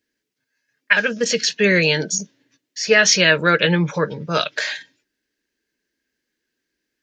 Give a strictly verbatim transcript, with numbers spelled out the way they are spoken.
Out of this experience, Xia Xia wrote an important book.